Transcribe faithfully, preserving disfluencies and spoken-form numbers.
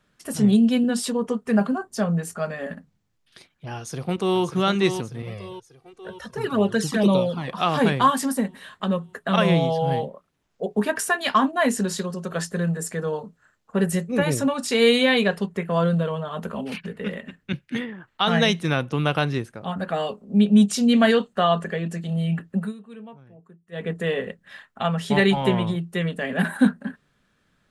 私たちはい。人間の仕事ってなくなっちゃうんですかね。いやー、それ本当不安ですよね。例えばなんか私、僕とか、あの、はい、あ、はい、はい。あ、すいません。あの、ああ、いや、いいです。はい。の、お、お客さんに案内する仕事とかしてるんですけど、これ絶対そもうものうち エーアイ が取って変わるんだろうなとか思ってて。う、案内ってはい。いうのはどんな感じですか？あ、なんか、み、道に迷ったとかいうときに、グ Google マッはい。プを送ってあげて、あの、左行って右あ行ってみたいな。